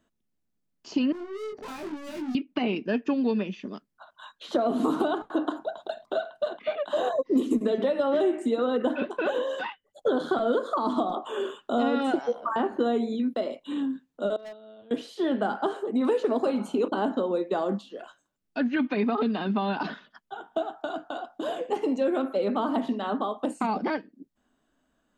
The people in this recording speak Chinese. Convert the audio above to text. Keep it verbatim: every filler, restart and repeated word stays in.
秦淮河以北的中国美食吗？什么？你的这个问题问的很好。呃，秦淮河以北，呃，是的。你为什么会以秦淮河为标志？啊，这北方和南方啊。那你就说北方还是南方不行。好，那